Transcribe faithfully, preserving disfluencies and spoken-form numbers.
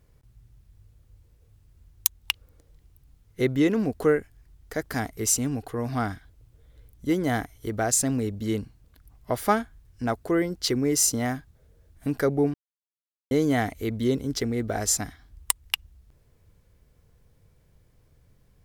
Ebien mu kor keka esia mu kor ho a yenya ebaasa mu ebien. Ɔfa na kor nkyemu esia nkabom yenya ebien nkyemu ebaasa.